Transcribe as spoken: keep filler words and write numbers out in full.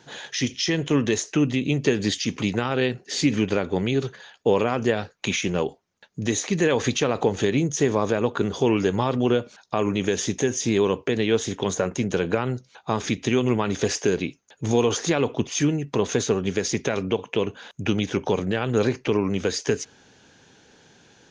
și Centrul de Studii Interdisciplinare Silviu Dragomir, Oradea, Chișinău. Deschiderea oficială a conferinței va avea loc în holul de marmură al Universității Europene Iosif Constantin Drăgan, anfitrionul manifestării. Vor rosti alocuțiuni profesor universitar doctor Dumitru Cornean, rectorul Universității